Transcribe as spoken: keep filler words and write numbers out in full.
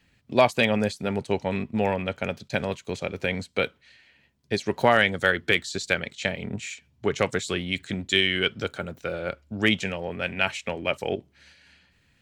Last thing on this, and then we'll talk on more on the kind of the technological side of things, but it's requiring a very big systemic change, which obviously you can do at the kind of the regional and then national level.